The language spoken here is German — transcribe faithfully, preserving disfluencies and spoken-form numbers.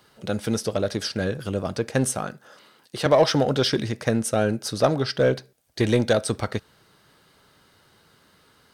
Und dann findest du relativ schnell relevante Kennzahlen. Ich habe auch schon mal unterschiedliche Kennzahlen zusammengestellt. Den Link dazu packe ich